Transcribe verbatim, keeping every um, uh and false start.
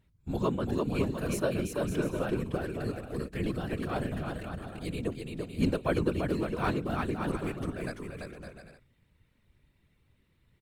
முகமது ஒரு தெளிவான காரணம். எனினும் எனினும் இந்த படுகொலை தாலிபான் பெற்றுள்ளனர்.